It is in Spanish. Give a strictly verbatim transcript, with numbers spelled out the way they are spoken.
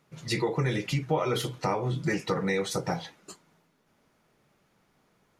Llegó con el equipo a los octavos del torneo estatal.